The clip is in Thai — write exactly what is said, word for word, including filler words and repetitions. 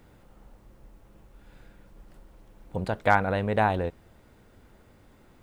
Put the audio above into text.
ผมจัดการอะไรไม่ได้เลย